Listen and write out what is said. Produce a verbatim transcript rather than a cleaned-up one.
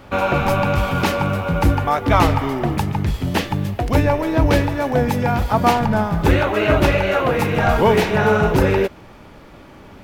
Makandu weya weya weya weya abana weya weya weya weya weya